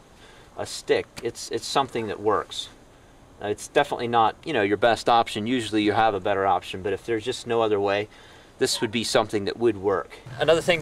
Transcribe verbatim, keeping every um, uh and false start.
a stick, it's it's something that works. Uh, it's definitely not, you know, your best option. Usually you have a better option, but if there's just no other way, this would be something that would work. Another thing